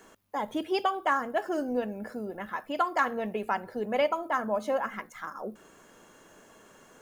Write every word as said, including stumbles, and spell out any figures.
แต่ที่พี่ต้องการก็คือเงินคืนนะคะพี่ต้องการเงินรีฟันคืนไม่ได้ต้องการวอเชอร์อาหารเช้า